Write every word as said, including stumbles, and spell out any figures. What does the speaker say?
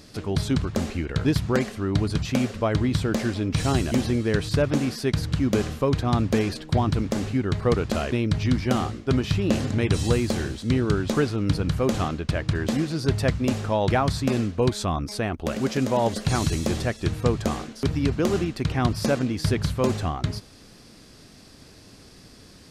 supercomputer. This breakthrough was achieved by researchers in China using their seventy-six qubit photon-based quantum computer prototype named Zhuzhan. The machine, made of lasers, mirrors, prisms, and photon detectors, uses a technique called Gaussian boson sampling, which involves counting detected photons. With the ability to count seventy-six photons,